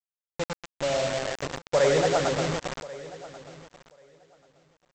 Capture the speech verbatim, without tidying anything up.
por ahí de la pandemia.